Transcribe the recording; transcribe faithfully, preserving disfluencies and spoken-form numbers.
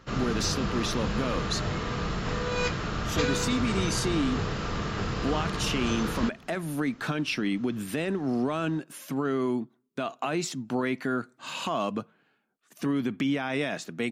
where the slippery slope goes. So the C B D C blockchain from every country would then run through the Icebreaker hub through the B I S, the